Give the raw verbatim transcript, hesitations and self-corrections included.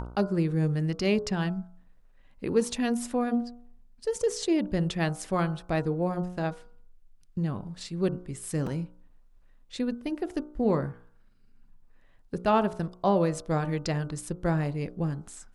ugly room in the daytime, it was transformed just as she had been transformed by the warmth of... No, she wouldn't be silly. She would think of the poor. The thought of them always brought her down to sobriety at once.